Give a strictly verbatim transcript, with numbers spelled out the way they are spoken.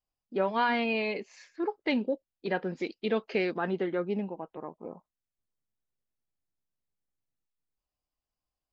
영화에 수록된 곡이라든지 이렇게 많이들 여기는 것 같더라고요.